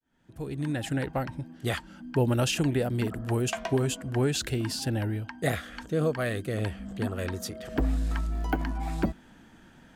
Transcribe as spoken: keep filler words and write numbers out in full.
På inde i Nationalbanken, ja. Hvor man også jonglerer med et worst, worst, worst case scenario. Ja, det håber jeg ikke bliver en realitet.